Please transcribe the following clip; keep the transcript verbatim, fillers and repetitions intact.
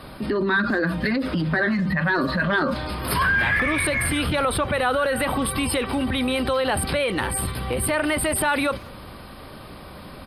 Más a las tres y paran encerrados, cerrados. La Cruz exige a los operadores de justicia el cumplimiento de las penas. De ser necesario